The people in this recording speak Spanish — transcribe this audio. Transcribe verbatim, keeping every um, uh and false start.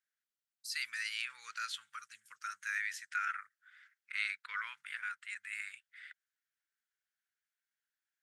Sí, Medellín y Bogotá son parte importante de visitar eh, Colombia. Tiene